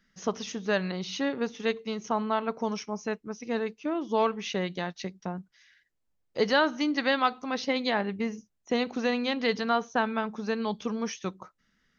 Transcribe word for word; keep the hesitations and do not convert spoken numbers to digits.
satış üzerine işi ve sürekli insanlarla konuşması etmesi gerekiyor. Zor bir şey gerçekten. Ecenaz deyince benim aklıma şey geldi. Biz senin kuzenin gelince Ecenaz, sen, ben, kuzenin oturmuştuk.